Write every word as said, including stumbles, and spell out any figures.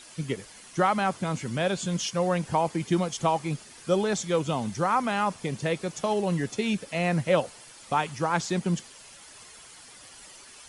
You get it. Dry mouth comes from medicine, snoring, coffee, too much talking. The list goes on. Dry mouth can take a toll on your teeth and health. Fight dry symptoms